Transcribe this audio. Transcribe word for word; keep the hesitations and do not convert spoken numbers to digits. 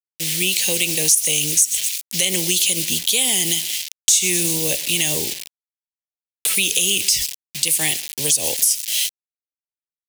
recoding those things, then we can begin to, you know, create different results.